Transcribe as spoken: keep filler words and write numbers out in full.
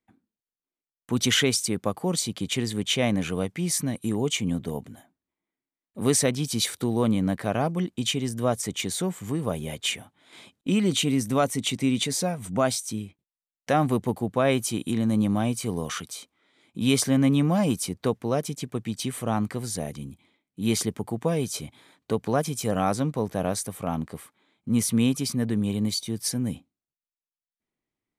Путешествие по Корсике чрезвычайно живописно и очень удобно. Вы садитесь в Тулоне на корабль, и через двадцать часов вы в Аяччо. Или через двадцать четыре часа в Бастии. Там вы покупаете или нанимаете лошадь. Если нанимаете, то платите по пяти франков за день. Если покупаете, то платите разом полтораста франков. Не смейтесь над умеренностью цены.